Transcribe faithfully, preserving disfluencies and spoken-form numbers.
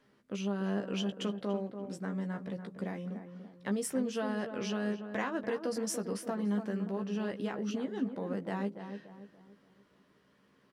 že, že čo to znamená pre tú krajinu. A myslím, že, že práve preto sme sa dostali na ten bod, že ja už neviem povedať,